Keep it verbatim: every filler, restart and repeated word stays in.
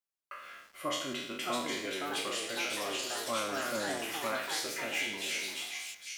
Frustrated that targeting areas were specialised fire and fan flax suppression missions.